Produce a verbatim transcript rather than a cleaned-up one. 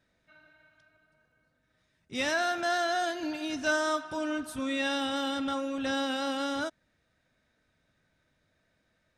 يا من إذا قلت يا مولاي